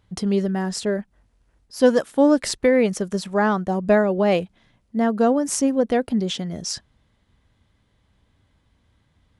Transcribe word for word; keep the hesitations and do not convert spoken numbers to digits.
to me the master, so that full experience of this round thou bear away. Now go and see what their condition is.